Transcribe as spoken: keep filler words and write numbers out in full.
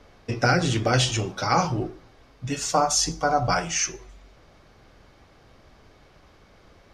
Metade de baixo de um carro? De face para baixo.